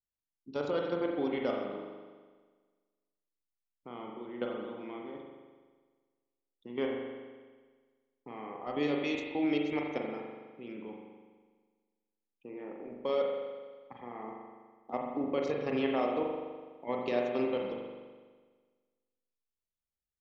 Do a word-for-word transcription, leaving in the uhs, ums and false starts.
दस बजे तो फिर पूरी डाल दो। हाँ पूरी डाल दो घुमा के। ठीक है। हाँ अभी अभी इसको मिक्स मत करना हिंग को। ठीक है ऊपर। हाँ अब ऊपर से धनिया डाल दो और गैस बंद कर दो।